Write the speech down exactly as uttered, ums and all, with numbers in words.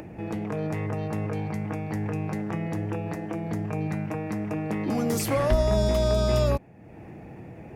When the smoke